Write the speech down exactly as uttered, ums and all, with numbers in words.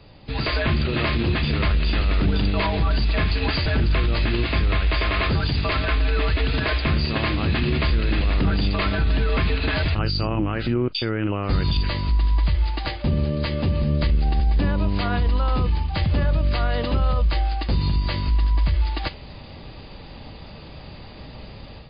I saw my future enlarged. Never find love, never find love.